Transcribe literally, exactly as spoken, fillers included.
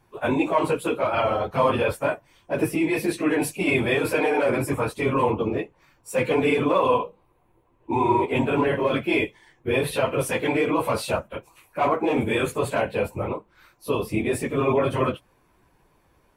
అన్ని concepts cover చేస్తా. అయితే సిబిఎస్ఈ స్టూడెంట్స్ కి వేవ్స్ అనేది నాకు తెలిసి ఫస్ట్ ఇయర్ లో ఉంటుంది. సెకండ్ ఇయర్ లో ఇంటర్మీడియట్ వాళ్ళకి వేవ్స్ చాప్టర్ సెకండ్ ఇయర్ లో ఫస్ట్ చాప్టర్, కాబట్టి నేను వేవ్స్ తో స్టార్ట్ చేస్తున్నాను. సో సిబిఎస్ఈ పిల్లలు కూడా చూడొచ్చు.